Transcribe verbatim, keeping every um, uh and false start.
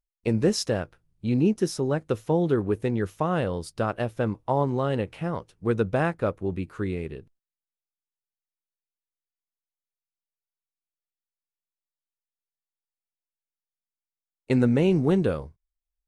In this step, you need to select the folder within your files.fm online account where the backup will be created. In the main window,